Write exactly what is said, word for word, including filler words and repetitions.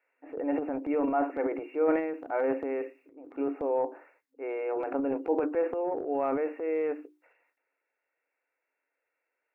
en ese sentido más repeticiones, a veces incluso eh, aumentándole un poco el peso, o a veces